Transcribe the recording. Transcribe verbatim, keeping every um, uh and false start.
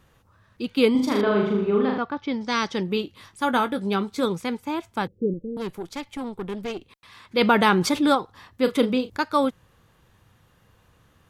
Ý kiến trả lời chủ yếu là do các chuyên gia chuẩn bị, sau đó được nhóm trường xem xét và chuyển cho người phụ trách chung của đơn vị. Để bảo đảm chất lượng, việc chuẩn bị các câu